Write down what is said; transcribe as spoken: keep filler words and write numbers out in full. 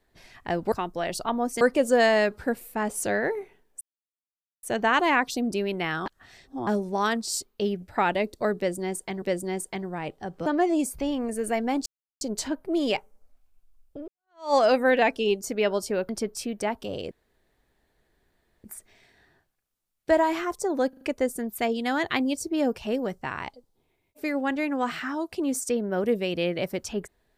uh, work accomplished, almost work as a professor. So that I actually am doing now. I launch a product or business and business and write a book. Some of these things, as I mentioned, took me well over a decade to be able to, into two decades. But I have to look at this and say, you know what? I need to be okay with that. If you're wondering, well, how can you stay motivated if it takes